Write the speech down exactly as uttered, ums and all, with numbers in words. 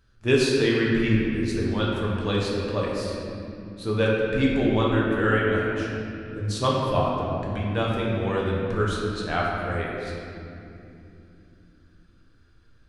This they repeated as they went from place to place, so that the people wondered very much, and some thought them to be nothing more than persons half crazed.